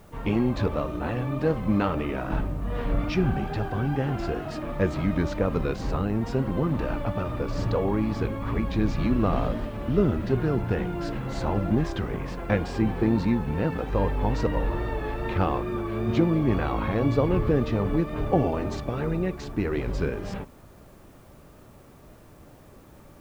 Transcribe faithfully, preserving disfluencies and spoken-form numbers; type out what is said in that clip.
Into the land of Narnia. Journey to find answers as you discover the science and wonder about the stories and creatures you love. Learn to build things, solve mysteries, and see things you've never thought possible. Come, join in our hands-on adventure with awe-inspiring experiences.